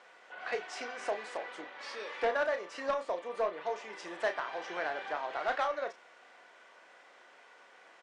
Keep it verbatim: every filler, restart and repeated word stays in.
可以轻松守住。是。对，那在你轻松守住之后，你后续其实再打后续会来的比较好打。那刚刚那个。